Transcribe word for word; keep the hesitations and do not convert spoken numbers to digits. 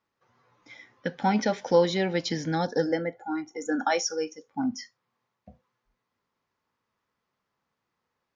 A point of closure which is not a limit point is an isolated point.